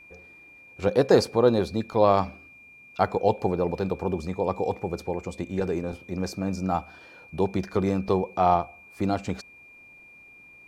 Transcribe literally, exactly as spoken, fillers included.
že é té ef sporene vznikla ako odpoveď, alebo tento produkt vznikol ako odpoveď spoločnosti í á dé Investments na dopyt klientov a finančných